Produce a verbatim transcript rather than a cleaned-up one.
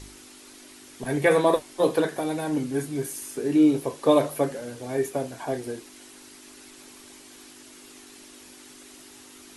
مع اني كذا مره قلت لك تعالى نعمل بيزنس، ايه اللي فكرك فجاه عايز تعمل حاجه زي دي؟